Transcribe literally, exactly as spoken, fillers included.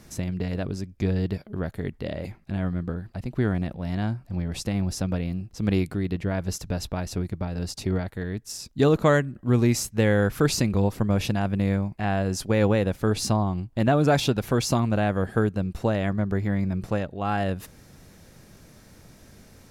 same day. That was a good record day. And I remember, I think we were in Atlanta and we were staying with somebody, and somebody agreed to drive us to Best Buy so we could buy those two records. Yellowcard released their first single for Motion Avenue as Way Away, the first song. And that was actually the first song that I ever heard them play. I remember hearing them play it live